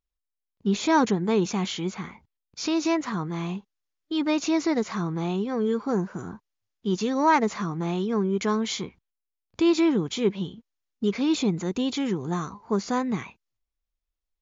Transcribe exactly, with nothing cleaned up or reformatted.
你需要准备以下食材：新鲜草莓，一杯切碎的草莓用于混合，以及额外的草莓用于装饰。低脂乳制品，你可以选择低脂乳酪或酸奶。